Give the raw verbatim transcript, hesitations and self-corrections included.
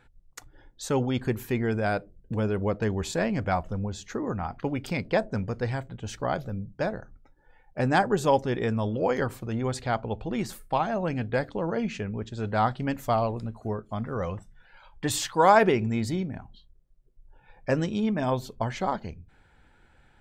So we could figure that whether what they were saying about them was true or not. But we can't get them, but they have to describe them better. And that resulted in the lawyer for the U S Capitol Police filing a declaration, which is a document filed in the court under oath, describing these emails. And the emails are shocking.